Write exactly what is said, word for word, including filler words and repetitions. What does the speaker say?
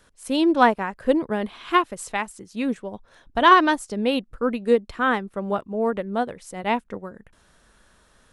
Seemed like I couldn't run half as fast as usual, but I must have made pretty good time from what Mord and Mother said afterward.